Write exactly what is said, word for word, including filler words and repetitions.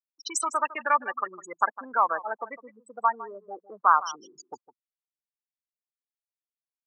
Jeśli są to takie drobne kolizje parkingowe, ale kobiety zdecydowanie jeżdżą uważniej.